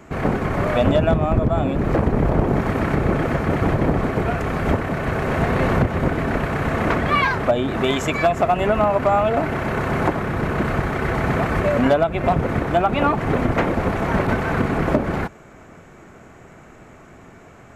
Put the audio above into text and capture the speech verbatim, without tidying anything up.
Ganyan lang mga kabangin. Basic lang sa kanila mga kabangin. Ang lalaki pa. Lalaki no?